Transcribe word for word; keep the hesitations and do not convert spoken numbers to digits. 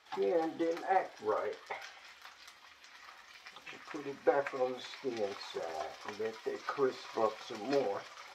skin didn't act right. Put it back on the skin side and let that crisp up some more.